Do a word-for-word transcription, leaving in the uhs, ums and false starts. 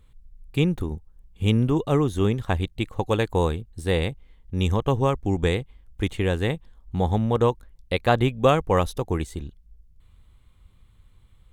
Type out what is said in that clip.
কিন্তু হিন্দু আৰু জৈন সাহিত্যিকসকলে কয় যে নিহত হোৱাৰ পূৰ্বে পৃথ্বীৰাজে মহম্মদক একাধিকবাৰ পৰাস্ত কৰিছিল।